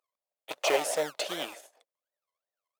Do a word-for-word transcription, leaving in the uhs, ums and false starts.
Adjacent teeth.